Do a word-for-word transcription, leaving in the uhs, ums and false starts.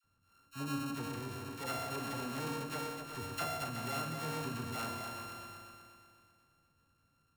L'unico che racconta il mondo che sta cambiando sul piano.